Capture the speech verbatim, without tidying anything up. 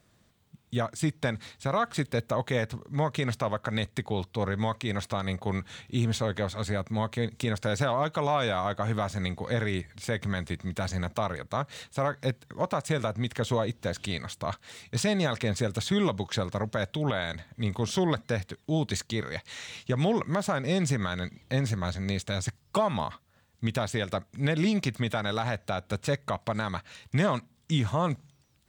Ja sitten sä raksit, että okei, että mua kiinnostaa vaikka nettikulttuuri, mua kiinnostaa niin kuin ihmisoikeusasiat, mua kiinnostaa, ja se on aika laaja, aika hyvä se niin kuin eri segmentit, mitä siinä tarjotaan. Sä et, otat sieltä, että mitkä sua itseäsi kiinnostaa. Ja sen jälkeen sieltä syllabukselta rupeaa tuleen niin kuin sulle tehty uutiskirje. Ja mul, mä sain ensimmäinen, ensimmäisen niistä, ja se kama, mitä sieltä, ne linkit, mitä ne lähettää, että tsekkaappa nämä, ne on ihan